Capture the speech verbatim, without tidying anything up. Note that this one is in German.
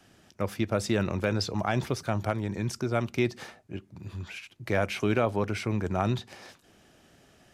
noch viel passieren. Und wenn es um Einflusskampagnen insgesamt geht, Gerhard Schröder wurde schon genannt,